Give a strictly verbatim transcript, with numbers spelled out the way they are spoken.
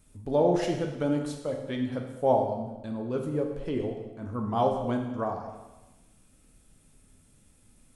The blow she had been expecting had fallen, and Olivia paled and her mouth went dry.